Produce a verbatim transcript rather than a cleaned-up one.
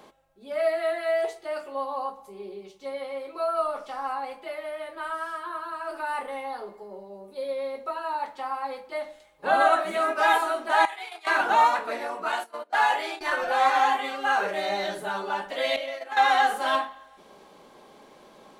Jeszcze chłopcy, ścimoczajte na гарелку, вибачайте. Ой, люба судариня, ой, люба судариня, вдарила, врезала три раза.